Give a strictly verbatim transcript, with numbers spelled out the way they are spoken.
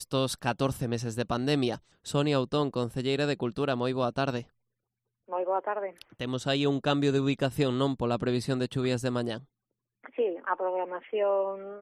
estos catorce meses de pandemia. Sonia Autón, concelleira de Cultura, moi boa tarde. Moi boa tarde. Temos aí un cambio de ubicación, non, pola previsión de chuvias de mañá? Sí, a programación